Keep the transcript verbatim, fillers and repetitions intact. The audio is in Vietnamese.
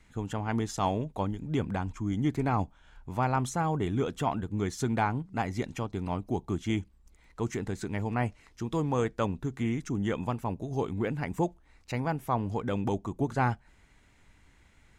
không hai sáu có những điểm đáng chú ý như thế nào và làm sao để lựa chọn được người xứng đáng đại diện cho tiếng nói của cử tri. Câu chuyện thời sự ngày hôm nay, chúng tôi mời Tổng Thư ký Chủ nhiệm Văn phòng Quốc hội Nguyễn Hạnh Phúc, Chánh Văn phòng Hội đồng Bầu cử Quốc gia,